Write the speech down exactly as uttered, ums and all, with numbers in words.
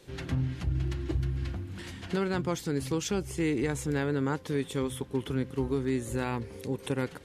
Dobar dan, poštovani slušalci, ja sam Nevena Matović, ovo su Kulturni krugovi za utorak